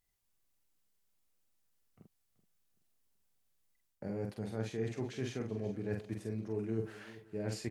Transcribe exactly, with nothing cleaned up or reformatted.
Evet, mesela şeye çok şaşırdım, o Brad Pitt'in rolü gerçekten